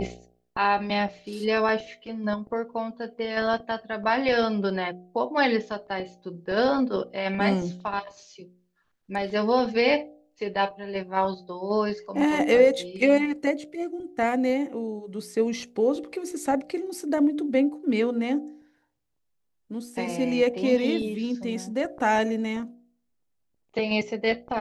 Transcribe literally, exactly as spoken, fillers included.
A minha filha, eu acho que não por conta dela estar trabalhando, né? Como ele só está estudando, é mais Hum. fácil. Mas eu vou ver se dá para levar os dois, como que eu É, vou eu ia, te- eu fazer. ia até te perguntar, né, o do seu esposo, porque você sabe que ele não se dá muito bem com o meu, né? Não sei se ele É, ia querer tem vir, isso, tem esse né? detalhe, né? Tem esse detalhe.